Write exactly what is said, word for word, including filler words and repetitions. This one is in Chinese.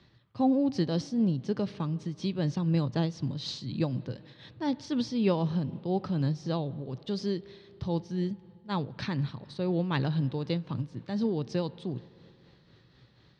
空屋指的是你这个房子基本上没有在什么使用的，那是不是有很多可能是哦，我就是投资，那我看好，所以我买了很多间房子，但是我只有住，